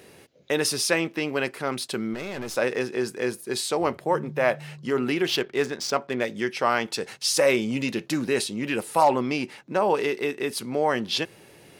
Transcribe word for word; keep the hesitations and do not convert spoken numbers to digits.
And it's the same thing when it comes to man. It's, it's, it's, it's, it's so important that your leadership isn't something that you're trying to say, you need to do this and you need to follow me. No, it, it, it's more in general.